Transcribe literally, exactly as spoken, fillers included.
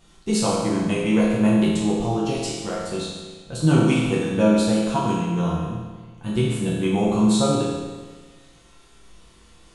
This argument may be recommended to apologetic writers as no weaker than those they commonly rely on, and infinitely more consoling.